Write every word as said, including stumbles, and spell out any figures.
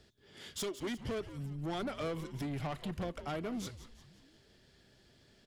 So we put one of the hockey puck items